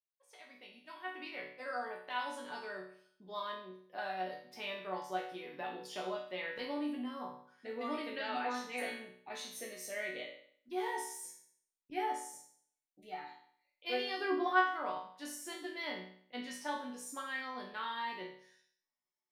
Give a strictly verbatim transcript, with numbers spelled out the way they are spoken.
To everything. You don't have to be there. There are a thousand other blonde, uh, tan girls like you that will show up there. They won't even know. They won't, they won't even know, know you I aren't should there. Send, I should send a surrogate. Yes. Yes. Yeah. Any but, other blonde girl, just send them in and just tell them to smile and nod and